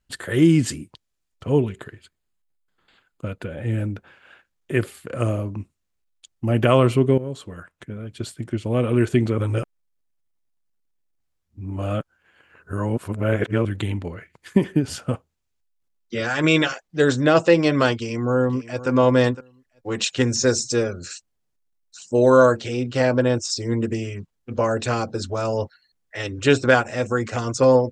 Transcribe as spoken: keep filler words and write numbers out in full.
It's crazy, totally crazy. But, uh, and if, um, my dollars will go elsewhere, because I just think there's a lot of other things on the net. My, or if I had the other Game Boy. So. Yeah, I mean, there's nothing in my game room at the moment, which consists of four arcade cabinets, soon to be the bar top as well, and just about every console